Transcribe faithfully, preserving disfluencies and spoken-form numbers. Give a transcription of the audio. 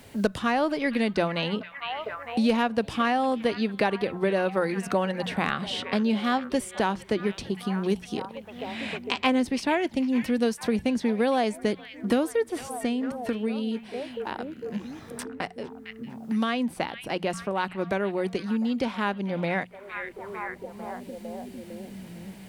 the pile that you're going to donate, you have the pile that you've got to get rid of or is going in the trash, and you have the stuff that you're taking with you. And as we started thinking through those three things, we realized that those are the same three um, uh, mindsets, I guess, for lack of a better word, that you need to have in your marriage.